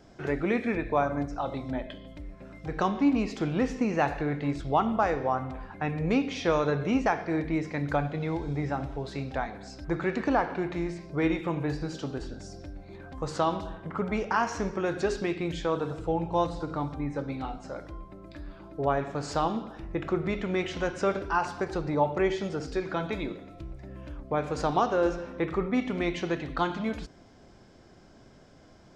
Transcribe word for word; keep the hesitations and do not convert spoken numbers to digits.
regulatory requirements are being met. The company needs to list these activities one by one and make sure that these activities can continue in these unforeseen times. The critical activities vary from business to business. For some, it could be as simple as just making sure that the phone calls to the companies are being answered. While for some, it could be to make sure that certain aspects of the operations are still continued. While for some others, it could be to make sure that you continue to